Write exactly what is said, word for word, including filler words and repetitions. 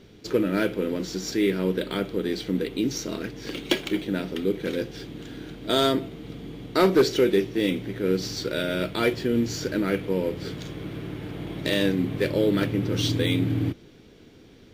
Let's go on an iPod and wants to see how the iPod is from the inside. We can have a look at it. Um, I've destroyed the thing because uh, iTunes and iPod and the old Macintosh thing